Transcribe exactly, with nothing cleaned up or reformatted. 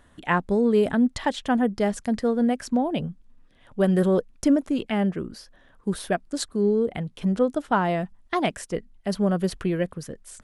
The apple lay untouched on her desk until the next morning, when little Timothy Andrews, who swept the school and kindled the fire, annexed it as one of his prerequisites.